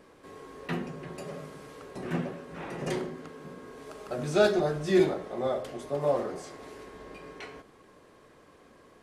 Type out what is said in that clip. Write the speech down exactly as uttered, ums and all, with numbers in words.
Обязательно отдельно она устанавливается.